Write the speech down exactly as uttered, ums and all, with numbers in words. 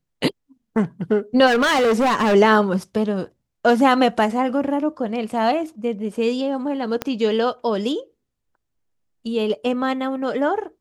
Normal, o sea, hablábamos, pero, o sea, me pasa algo raro con él, ¿sabes? Desde ese día íbamos en la moto y yo lo olí y él emana un olor.